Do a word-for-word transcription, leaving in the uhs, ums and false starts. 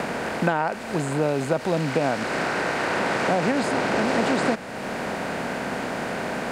knot was the Zeppelin bend. Now here's an interesting